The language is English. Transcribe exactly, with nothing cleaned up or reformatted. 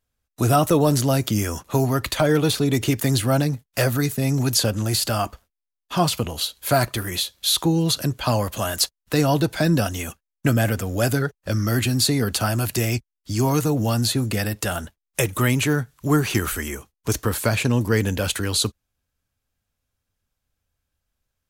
Without the ones like you, who work tirelessly to keep things running, everything would suddenly stop. Hospitals, factories, schools, and power plants, they all depend on you. No matter the weather, emergency, or time of day, you're the ones who get it done. At Grainger, we're here for you with professional-grade industrial support.